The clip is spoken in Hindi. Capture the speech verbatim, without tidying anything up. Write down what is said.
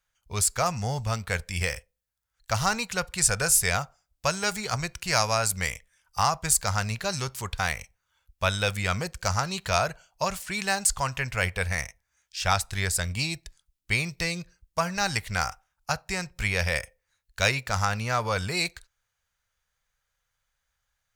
उसका मोह भंग करती है। कहानी क्लब की सदस्या पल्लवी अमित की आवाज में आप इस कहानी का लुत्फ उठाएं। पल्लवी अमित कहानीकार और फ्रीलांस कंटेंट राइटर हैं। शास्त्रीय संगीत, पेंटिंग, पढ़ना लिखना अत्यंत प्रिय है। कई कहानियां व लेख